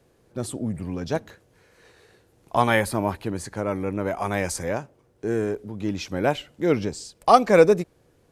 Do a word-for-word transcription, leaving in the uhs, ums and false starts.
nasıl uydurulacak? Anayasa Mahkemesi kararlarına ve anayasaya e, bu gelişmeler göreceğiz. Ankara'da